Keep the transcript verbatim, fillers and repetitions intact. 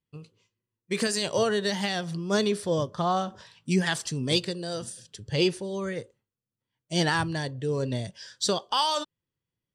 Because in order to have money for a car, you have to make enough to pay for it. And I'm not doing that. So all